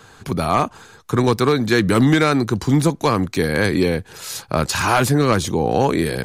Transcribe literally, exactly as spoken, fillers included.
보다 그런 것들은 이제 면밀한 그 분석과 함께 예, 아, 잘 생각하시고 예,